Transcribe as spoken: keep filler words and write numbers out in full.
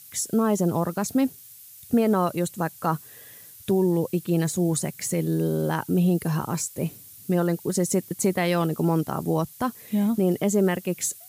naisen orgasmi. Mie en ole just vaikka tullut ikinä suuseksillä mihinköhän asti. Mie olin, siis sit, sitä ei ole niin montaa vuotta. Joo. Niin esimerkiksi